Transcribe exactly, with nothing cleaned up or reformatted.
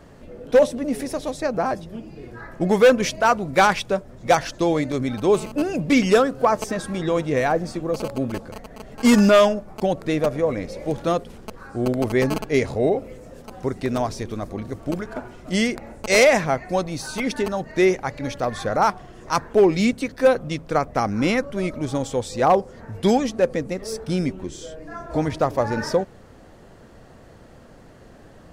trouxe benefício à sociedade. O governo do estado gasta, gastou em dois mil e doze um bilhão e quatrocentos milhões de reais em segurança pública e não conteve a violência. Portanto, o governo errou porque não acertou na política pública e erra quando insiste em não ter aqui no estado do Ceará a política de tratamento e inclusão social dos dependentes químicos, como está fazendo São Paulo.